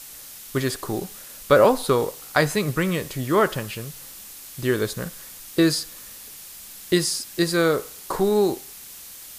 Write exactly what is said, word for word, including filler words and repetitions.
which is cool. But also, I think bringing it to your attention, dear listener, is is is a cool